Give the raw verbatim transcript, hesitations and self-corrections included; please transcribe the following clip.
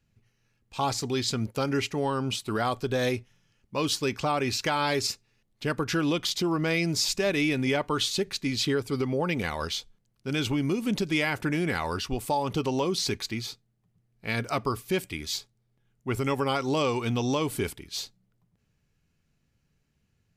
Possibly some thunderstorms throughout the day. Mostly cloudy skies. Temperature looks to remain steady in the upper sixties here through the morning hours. Then as we move into the afternoon hours, we'll fall into the low sixties and upper fifties with an overnight low in the low fifties.